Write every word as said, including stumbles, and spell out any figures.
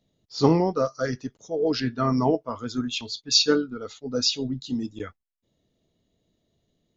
Son mandat a été prorogé d'un an par résolution spéciale de la Fondation Wikimedia.